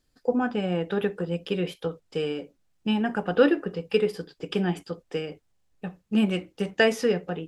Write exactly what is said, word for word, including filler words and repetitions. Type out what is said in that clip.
ここまで努力できる人って、ね、なんかやっぱ努力できる人とできない人って、やっね、で、絶対数やっぱり